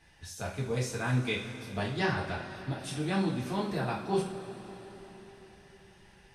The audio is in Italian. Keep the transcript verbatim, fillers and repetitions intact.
che può essere anche sbagliata, ma ci troviamo di fronte alla costruzione